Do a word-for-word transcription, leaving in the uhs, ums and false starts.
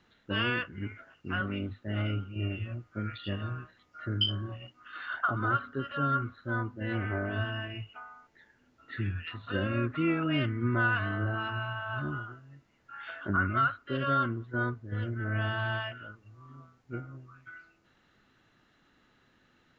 Don't you please stay here for just tonight? I must have done something right to deserve you in my life. I must have done something right.